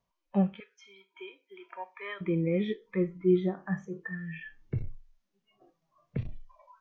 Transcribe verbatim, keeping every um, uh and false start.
En captivité, les panthères des neiges pèsent déjà à cet âge.